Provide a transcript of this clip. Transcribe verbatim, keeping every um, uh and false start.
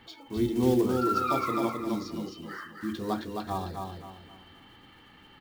Reading all of it is often not easy due to lack of eye.